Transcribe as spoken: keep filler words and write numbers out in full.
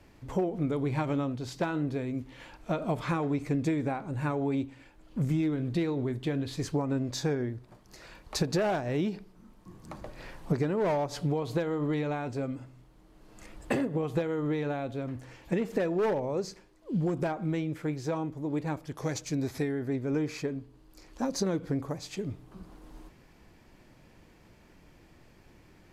Important that we have an understanding uh, of how we can do that and how we view and deal with Genesis one and two. Today we're going to ask, was there a real Adam? Was there a real Adam? And if there was, would that mean, for example, that we'd have to question the theory of evolution? That's an open question.